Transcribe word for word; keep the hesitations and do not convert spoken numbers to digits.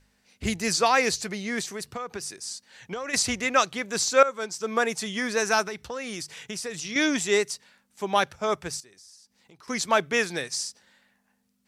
He desires to be used for his purposes. Notice he did not give the servants the money to use as they please. He says, use it for my purposes. Increase my business.